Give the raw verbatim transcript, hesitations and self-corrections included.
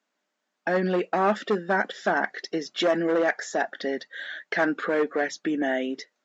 Only after that fact is generally accepted can progress be made.